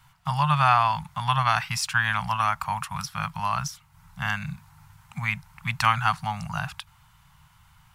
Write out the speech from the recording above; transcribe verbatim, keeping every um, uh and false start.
A lot of our a lot of our history and a lot of our culture was verbalised, and we we don't have long left.